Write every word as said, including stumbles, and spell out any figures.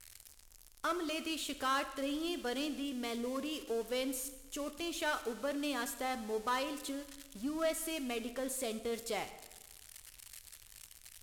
हमले दी शिकार त्रेइयें ब'रें दी मैलोरी ओवेन्स चोटें शा उबरने आस्तै मोबाइल च यूऐस्सए मेडिकल सेंटर च ऐ।